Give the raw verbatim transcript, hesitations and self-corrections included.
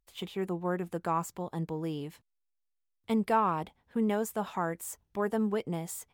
should hear the word of the gospel and believe. And God, who knows the hearts, bore them witness,